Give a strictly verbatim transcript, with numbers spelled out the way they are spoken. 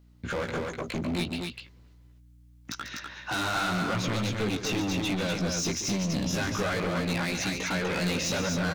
You feel like a fucking week. Um, WrestleMania thirty-two in two thousand sixteen, Zack Ryder winning I C title in a seven